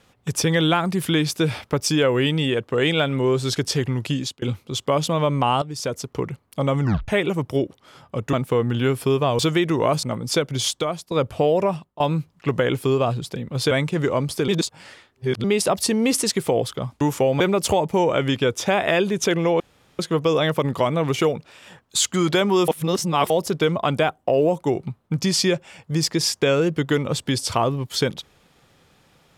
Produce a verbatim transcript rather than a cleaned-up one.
Jeg tænker, at langt de fleste partier er jo enige i, at på en eller anden måde, så skal teknologi i spil. Så spørgsmålet er, hvor meget vi satser på det. Og når vi nu taler for brug, og du er for miljø og fødevare, så ved du også, når man ser på de største rapporter om globale fødevaresystem, og ser, hvordan kan vi omstille det. De mest optimistiske forskere, du former, dem der tror på, at vi kan tage alle de teknologiske forbedringer fra den grønne revolution, skyde dem ud og få noget snart for til dem, og endda overgå dem. Men de siger, at vi skal stadig begynde at spise tredive procent